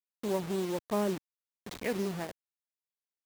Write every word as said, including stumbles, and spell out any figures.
وهو قال: أشعرنا هذا